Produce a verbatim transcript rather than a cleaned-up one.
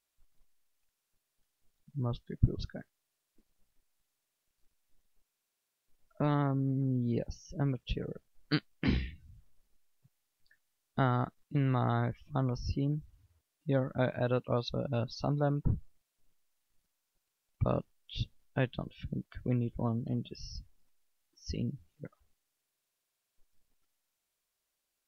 Must be blue sky. Um, yes, amateur. uh, in my final scene here I added also a sun lamp, but I don't think we need one in this scene here.